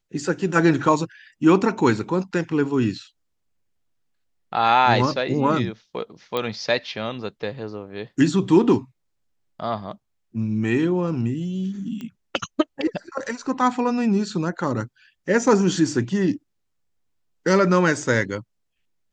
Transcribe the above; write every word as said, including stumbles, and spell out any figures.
Isso aqui dá grande causa. E outra coisa, quanto tempo levou isso? Ah, Um, isso an- um aí ano? fo- foram uns sete anos até resolver. Isso tudo? Aham. Meu amigo. É isso, é isso que eu tava falando no início, né, cara? Essa justiça aqui, ela não é cega.